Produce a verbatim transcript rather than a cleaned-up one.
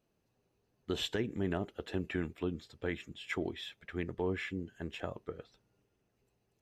The state may not attempt to influence the patient's choice between abortion and childbirth.